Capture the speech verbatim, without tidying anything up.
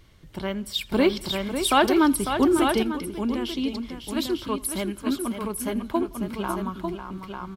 Trends, spricht, Trends, sollte man sich unbedingt den Unterschied zwischen Prozenten und Prozentpunkten klar machen.